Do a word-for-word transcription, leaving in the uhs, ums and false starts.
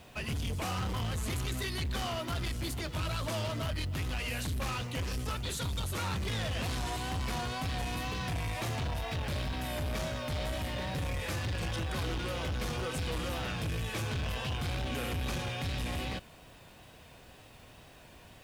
Сіськи силіконові, піськи парагонові, тикаєш факи, то пішов до сраки.